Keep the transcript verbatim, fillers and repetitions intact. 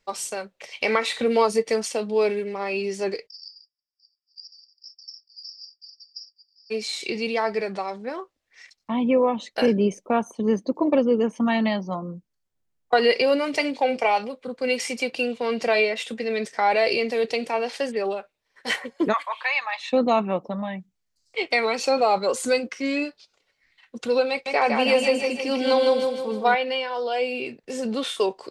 Nossa, é mais cremosa e tem um sabor mais agra mais, eu diria agradável. Ai, eu acho que é disso, quase certeza. Tu compras dessa maionese onde? Olha, eu não tenho comprado, porque o único sítio que encontrei é estupidamente cara e então eu tenho estado a fazê-la. Não, ok, é mais saudável também. É mais saudável, se bem que o problema é que há dias em que aquilo não vai nem à lei do soco.